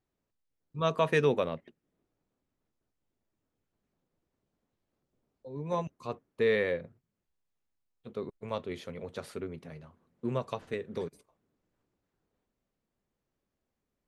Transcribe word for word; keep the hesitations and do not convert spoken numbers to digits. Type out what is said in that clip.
ウマカフェどうかなって。馬も買って、ちょっと馬と一緒にお茶するみたいな。馬カフェどうですか？